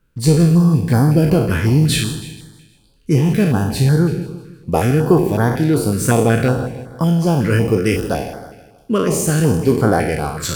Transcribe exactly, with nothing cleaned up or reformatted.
जब म गाउँबाट बाहिरिन्छु, यहाँका मान्छेहरू बाहिरको फराकिलो संसारबाट अनजान रहेको देख्दा मलाई साह्रै दुःख लागेर आउँछ।